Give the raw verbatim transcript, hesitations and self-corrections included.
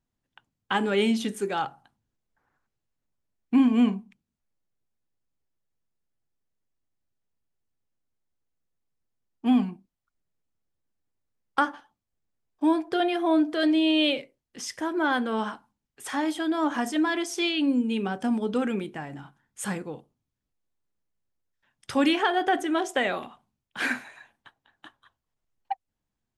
あの演出が。うんうん。うん。あ、本当に本当に、しかもあの、最初の始まるシーンにまた戻るみたいな、最後。鳥肌立ちましたよ。